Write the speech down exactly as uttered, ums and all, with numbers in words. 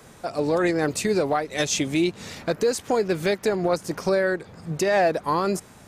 alerting them to the white S U V. At this point, the victim was declared dead on